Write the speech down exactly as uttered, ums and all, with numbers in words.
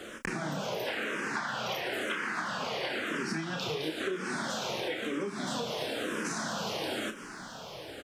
Diseña productos ecológicos